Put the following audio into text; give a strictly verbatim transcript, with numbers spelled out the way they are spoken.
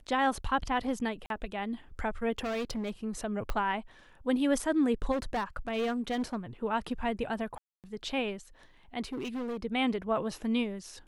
Giles popped out his nightcap again, preparatory to making some reply, when he was suddenly pulled back by a young gentleman who occupied the other corner of the chaise, and who eagerly demanded what was the news.